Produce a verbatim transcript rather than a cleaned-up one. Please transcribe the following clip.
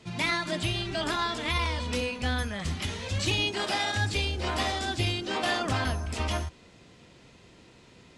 Now the jingle hop has begun. Jingle bell, jingle bell, jingle bell rock.